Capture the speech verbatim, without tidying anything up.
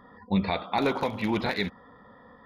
und hat alle Computer im